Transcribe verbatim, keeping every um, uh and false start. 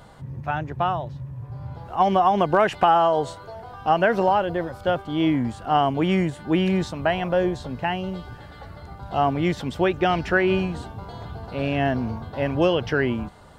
Find your piles. On the, on the brush piles, um, there's a lot of different stuff to use. Um, we, use we use some bamboo, some cane. Um, we use some sweet gum trees and, and willow trees.